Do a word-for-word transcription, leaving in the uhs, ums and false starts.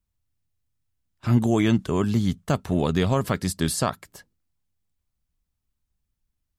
Han går ju inte att lita på, det har faktiskt du sagt.